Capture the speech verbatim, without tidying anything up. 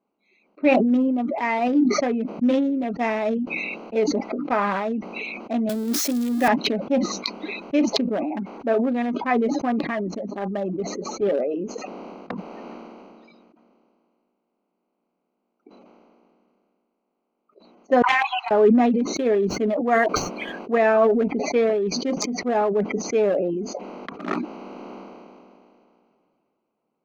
Print mean of A, so your mean of A is a five, and then you see you got your hist histogram. But we're going to try this one time since I've made this a series. So there you go, we made a series, and it works well with the series, just as well with the series.